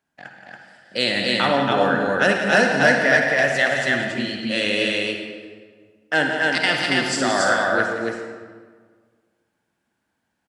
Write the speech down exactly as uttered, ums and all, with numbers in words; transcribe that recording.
And I'm on board. I think I think Mike has the opportunity to be a an an absolute star with with